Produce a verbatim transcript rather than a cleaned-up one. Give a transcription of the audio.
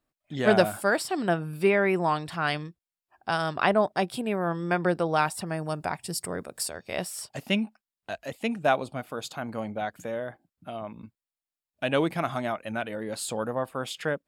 yeah. for the first time in a very long time. Um, I don't, I can't even remember the last time I went back to Storybook Circus. I think, I think that was my first time going back there. Um, I know we kind of hung out in that area sort of our first trip,